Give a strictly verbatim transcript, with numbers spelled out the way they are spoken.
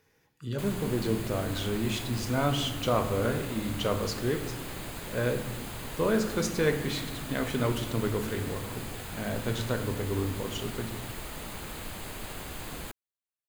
Ja bym powiedział tak, że jeśli znasz Javę i JavaScript, to jest kwestia, jakbyś miał się nauczyć nowego frameworku. Także tak do tego bym podszedł.